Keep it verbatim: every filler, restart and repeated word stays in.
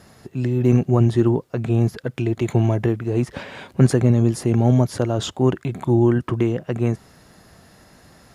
leading one zero against Atletico Madrid, guys. Once again I will say Mohamed Salah scored a goal today against